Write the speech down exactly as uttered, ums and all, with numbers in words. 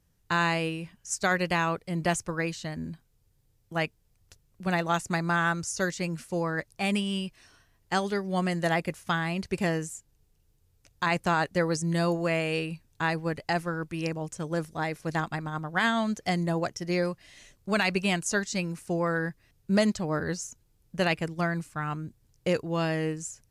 I started out in desperation, like when I lost my mom, searching for any elder woman that I could find because I thought there was no way I would ever be able to live life without my mom around and know what to do. When I began searching for mentors that I could learn from, it was